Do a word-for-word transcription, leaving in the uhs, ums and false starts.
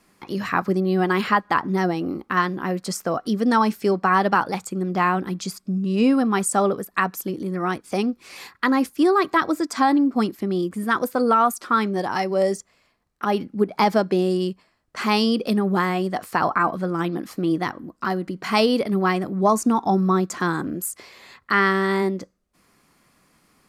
you have within you. And I had that knowing, and I just thought, even though I feel bad about letting them down, I just knew in my soul it was absolutely the right thing. And I feel like that was a turning point for me, because that was the last time that I was, I would ever be paid in a way that felt out of alignment for me, that I would be paid in a way that was not on my terms. And